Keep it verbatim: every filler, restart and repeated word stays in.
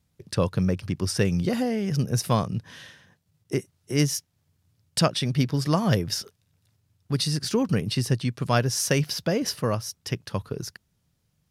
TikTok and making people sing, yay, isn't this fun? It is touching people's lives, which is extraordinary. And she said, you provide a safe space for us TikTokers.